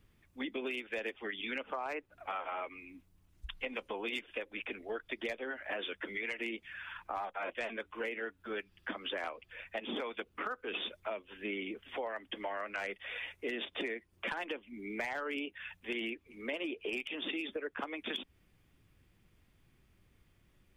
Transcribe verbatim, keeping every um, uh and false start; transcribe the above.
We believe that if we're unified um, in the belief that we can work together as a community, uh, then the greater good comes out. And so the purpose of the forum tomorrow night is to kind of marry the many agencies that are coming to